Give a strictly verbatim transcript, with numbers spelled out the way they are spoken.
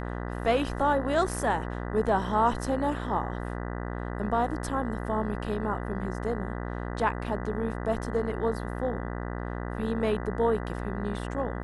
"Faith I will, sir, with a heart and a half." And by the time the farmer came out from his dinner, Jack had the roof better than it was before, for he made the boy give him new straw.